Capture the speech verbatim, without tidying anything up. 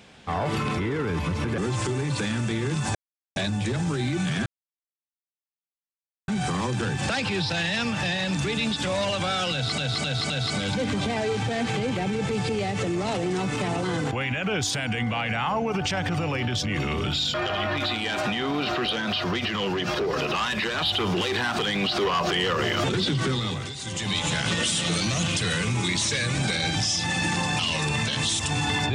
Now, here is Mister Yours truly, Sam Beard, and Jim Reed, and Carl Gert. Thank you, Sam, and greetings to all of our list, list, list, listeners. This is Harriet Presley, W P T F in Raleigh, North Carolina. Wayne Ennis standing by now with a check of the latest news. W P T F News presents Regional Report, a digest of late happenings throughout the area. This is Bill Ellis. This is Jimmy Caps. For the nocturne, we send as our best.